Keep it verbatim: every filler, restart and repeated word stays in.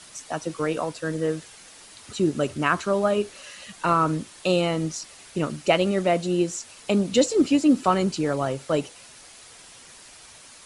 That's a great alternative to like natural light. Um, and, you know, getting your veggies and just infusing fun into your life. Like,